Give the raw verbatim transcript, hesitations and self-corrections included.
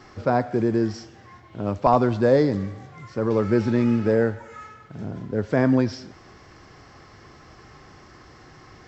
The fact that it is uh, Father's Day and several are visiting their, uh, their families